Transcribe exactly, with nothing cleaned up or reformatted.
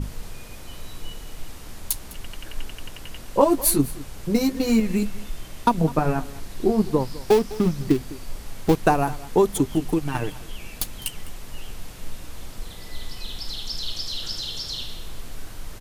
otu n'ime iri amụbara ụzọ otu nde pụtara otu puku narị.